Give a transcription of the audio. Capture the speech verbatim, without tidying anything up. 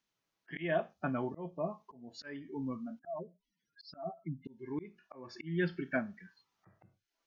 Criat en Europa com ocell ornamental, s'ha introduït a les illes Britàniques.